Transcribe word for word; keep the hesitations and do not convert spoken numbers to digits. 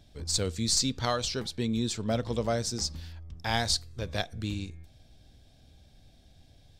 So if you see power strips being used for medical devices, ask that that be